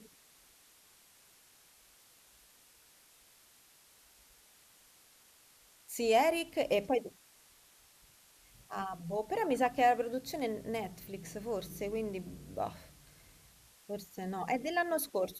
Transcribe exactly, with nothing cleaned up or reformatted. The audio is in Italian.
Sì, Eric e poi... Ah, boh, però mi sa che è la produzione Netflix, forse, quindi... boh, forse no. È dell'anno scorso.